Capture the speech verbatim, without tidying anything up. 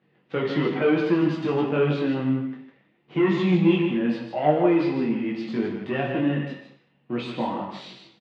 Folks who opposed him still oppose him. His uniqueness always leads to a definite response.